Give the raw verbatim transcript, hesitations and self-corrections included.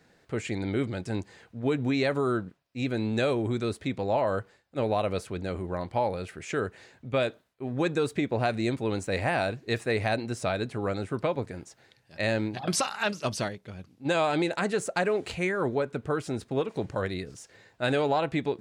pushing the movement. And would we ever even know who those people are? I know a lot of us would know who Ron Paul is for sure, but would those people have the influence they had if they hadn't decided to run as Republicans? And I'm, so, I'm, I'm sorry, go ahead. No, I mean, I just, I don't care what the person's political party is. I know a lot of people,